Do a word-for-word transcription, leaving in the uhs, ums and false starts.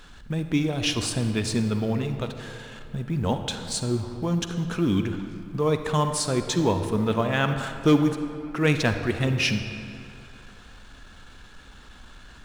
Maybe I shall send this in the morning, but maybe not, so won't conclude, though I can't say too often that I am, though with great apprehension.